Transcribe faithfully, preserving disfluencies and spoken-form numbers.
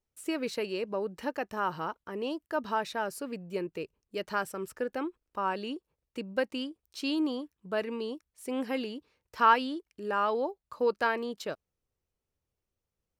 अस्य विषये बौद्धकथाः अनेकभाषासु विद्यन्ते, यथा संस्कृतं, पाली, तिब्बती, चीनी, बर्मी, सिंहली, थाई, लाओ, खोतानी च।